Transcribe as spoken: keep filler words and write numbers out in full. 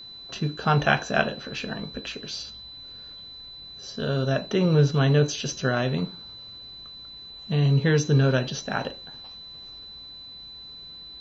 two contacts added for sharing pictures. So that ding was my notes just arriving. And here's the note I just added.